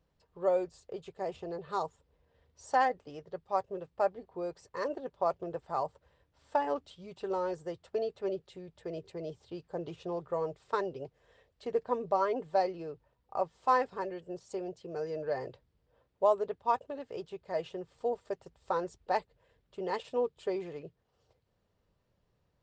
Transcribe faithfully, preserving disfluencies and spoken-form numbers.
roads, education, and health. Sadly, the Department of Public Works and the Department of Health failed to utilize their twenty twenty-two to twenty twenty-three conditional grant funding to the combined value of five hundred seventy million rand, while the Department of Education forfeited funds back to National Treasury.